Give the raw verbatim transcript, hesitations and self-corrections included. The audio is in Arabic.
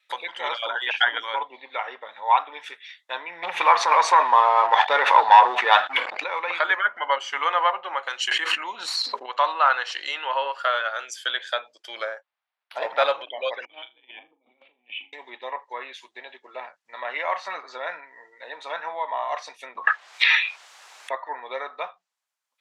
فكره اصلا اي حاجه برضه يجيب لعيبه. يعني هو عنده مين في يعني مين مين في الارسنال اصلا محترف او معروف يعني هتلاقي قليل. خلي بالك ما برشلونه برضه ما كانش فيه فلوس وطلع ناشئين وهو هانز فليك خد بطوله يعني ثلاث بطولات وبيدرب كويس والدنيا دي كلها. انما هي ارسنال زمان ايام زمان هو مع ارسن فينجر فاكروا المدرب ده